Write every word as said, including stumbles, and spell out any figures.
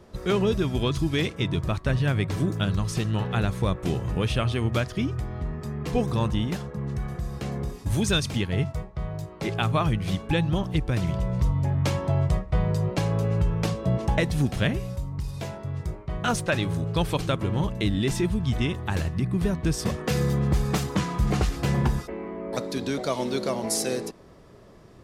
Heureux de vous retrouver et de partager avec vous un enseignement à la fois pour recharger vos batteries, pour grandir, vous inspirer et avoir une vie pleinement épanouie. Êtes-vous prêts? Installez-vous confortablement et laissez-vous guider à la découverte de soi. Acte deux, quarante-deux quarante-sept.